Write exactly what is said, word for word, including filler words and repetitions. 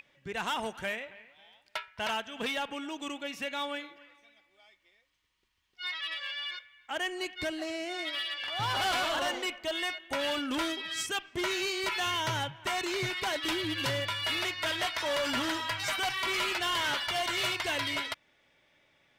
बिरहा होखे तराजू भैया बुल्लू गुरु कैसे गाँव है? अरे निकले अरे निकले कोल्हू सबीना तेरी गली में, निकले कोल्हू सबीना तेरी गली।